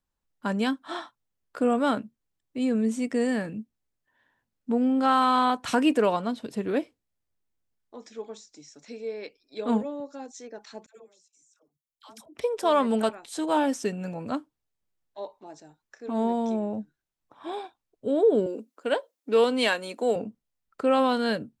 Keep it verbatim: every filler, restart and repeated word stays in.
아니야? 그러면 이 음식은 뭔가 닭이 들어가나? 저- 재료에? 어 들어갈 수도 있어. 되게 어. 여러 가지가 다 들어갈 수 있어. 토핑처럼 조건에 뭔가 따라. 추가할 수 있는 건가? 어 맞아. 그런 느낌이야. 어. 오, 그래? 면이 아니고, 그러면은